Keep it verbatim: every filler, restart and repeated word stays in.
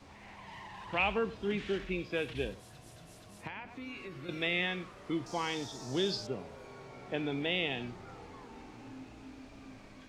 Proverbs three thirteen says this, happy is the man who finds wisdom and the man